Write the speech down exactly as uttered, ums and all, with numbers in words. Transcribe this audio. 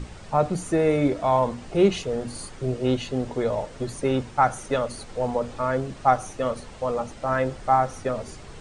How to say um, patience in Haitian Creole? You say patience one more time, patience one last time, patience.